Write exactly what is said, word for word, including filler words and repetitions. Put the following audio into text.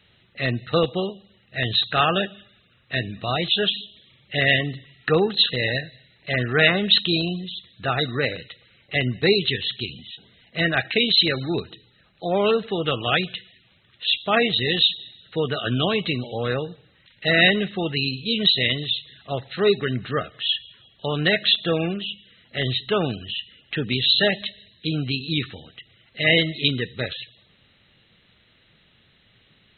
and purple and scarlet and byssus and goat's hair and ram skins dyed red and badger skins and acacia wood, oil for the light, spices for the anointing oil, and for the incense of fragrant drugs, onyx stones and stones to be set in the ephod and in the breast